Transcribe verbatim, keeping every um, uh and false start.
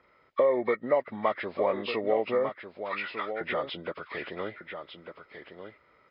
Oh, but not much of one, Sir Walter, Sir Johnson deprecatingly. Johnson deprecatingly.